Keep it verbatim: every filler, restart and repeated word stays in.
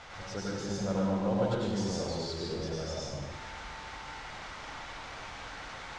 Você acrescentará uma nova dimensão à sua experiência.